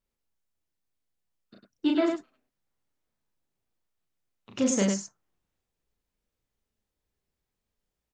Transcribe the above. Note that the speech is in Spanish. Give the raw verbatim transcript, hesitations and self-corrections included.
¿Y las, qué es eso?